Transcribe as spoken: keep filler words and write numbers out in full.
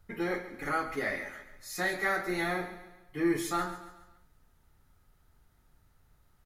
de Grand-Pierre, cinquante et un, deux cents